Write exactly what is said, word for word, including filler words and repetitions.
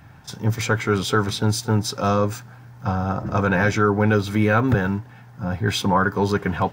infrastructure as a service instance of uh, of an Azure Windows V M, then uh, here's some articles that can help